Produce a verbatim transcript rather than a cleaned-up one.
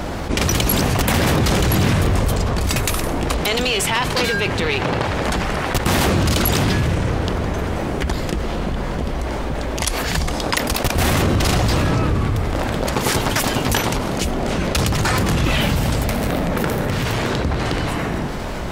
Enemy is halfway to victory.